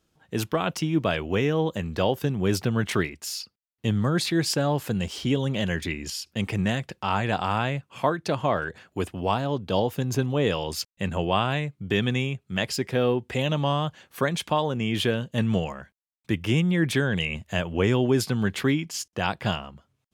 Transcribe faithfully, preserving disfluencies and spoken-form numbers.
is brought to you by Whale and Dolphin Wisdom Retreats. Immerse yourself in the healing energies and connect eye to eye, heart to heart with wild dolphins and whales in Hawaii, Bimini, Mexico, Panama, French Polynesia, and more. Begin your journey at whale wisdom retreats dot com.